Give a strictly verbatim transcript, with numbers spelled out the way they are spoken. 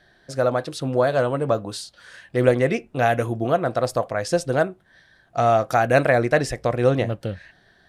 segala macam, semuanya kadang-kadang bagus. Dia bilang jadi nggak ada hubungan antara stock prices dengan uh, keadaan realita di sektor realnya. Betul.